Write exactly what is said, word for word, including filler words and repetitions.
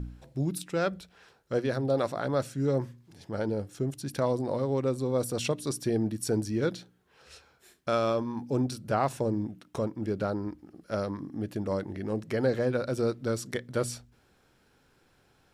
gebootstrapped, weil wir haben dann auf einmal für, ich meine, fünfzigtausend Euro oder sowas das Shopsystem lizenziert. Ähm, und davon konnten wir dann ähm, mit den Leuten gehen. Und generell, also das, das